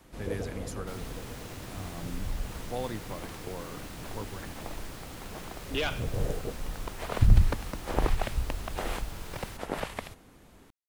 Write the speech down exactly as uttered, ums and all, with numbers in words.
it is any sort of um, quality product or, or brand. Yeah.